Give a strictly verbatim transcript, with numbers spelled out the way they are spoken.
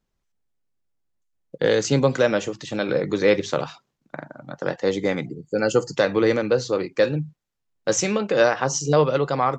آه، سين بانك لا، ما شفتش انا الجزئيه دي بصراحه. آه، ما تابعتهاش جامد دي، بس انا شفت بتاع البول هيمن بس وهو بيتكلم. بس سين بانك آه، حاسس ان هو بقاله كام عرض